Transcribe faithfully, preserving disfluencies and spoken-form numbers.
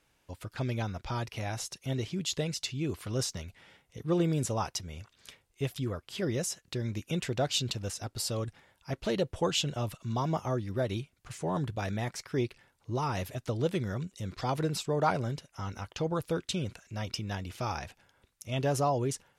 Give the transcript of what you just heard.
for coming on the podcast, and a huge thanks to you for listening. It really means a lot to me. If you are curious, during the introduction to this episode, I played a portion of Mama Are You Ready, performed by Max Creek, live at the Living Room in Providence, Rhode Island on October thirteenth, nineteen ninety-five. And as always,